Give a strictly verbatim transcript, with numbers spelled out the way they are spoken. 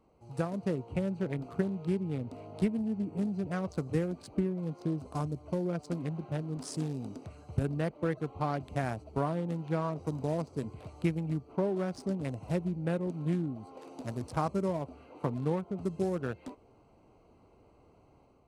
Dante, Cancer, and Crim Gideon, giving you the ins and outs of their experiences on the pro wrestling independent scene. The Neckbreaker Podcast, Brian and John from Boston, giving you pro wrestling and heavy metal news. And to top it off, from north of the border,